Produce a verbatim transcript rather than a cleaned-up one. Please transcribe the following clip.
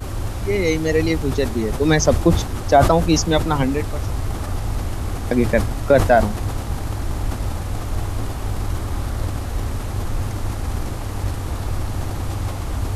ये यही मेरे लिए फ्यूचर भी है, तो मैं सब कुछ चाहता हूँ कि इसमें अपना हंड्रेड परसेंट आगे कर, करता रहूँ।